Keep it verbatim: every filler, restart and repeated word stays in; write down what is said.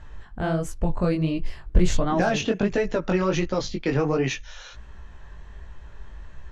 spokojní. Prišlo naozaj. Ja ešte pri tejto príležitosti, keď hovoríš